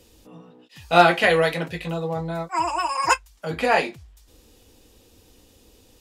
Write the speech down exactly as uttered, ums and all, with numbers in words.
Uh, okay, right, gonna pick another one now. Okay.